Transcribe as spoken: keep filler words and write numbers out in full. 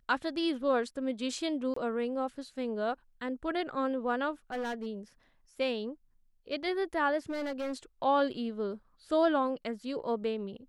After these words, the magician drew a ring of his finger and put it on one of Aladdin's, saying, "It is a talisman against all evil, so long as you obey me."